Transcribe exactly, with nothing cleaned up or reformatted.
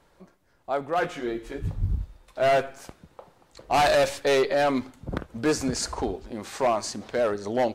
I've graduated at I F A M Business School in France, in Paris, a long